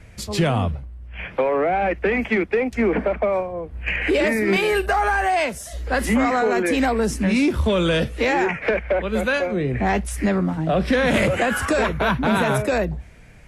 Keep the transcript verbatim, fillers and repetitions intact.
job. All right, thank you, thank you. Yes, mil dólares. That's for all our Latino listeners. Híjole. Yeah. What does that mean? That's, never mind. Okay. That's good. That means that's good.